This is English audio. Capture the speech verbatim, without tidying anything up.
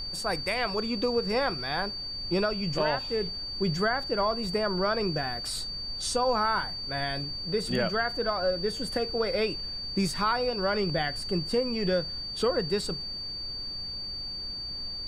It's like, damn, what do you do with him, man? You know, you drafted, oh. we drafted all these damn running backs so high, man. This yep. we drafted, all, uh, this was takeaway eight. These high-end running backs continue to sort of disappoint.